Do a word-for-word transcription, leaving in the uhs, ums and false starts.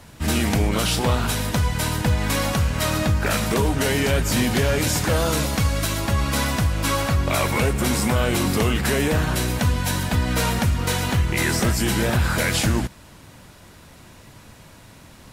Ему нашла, как долго я тебя искал. Об этом знаю только я, и за тебя хочу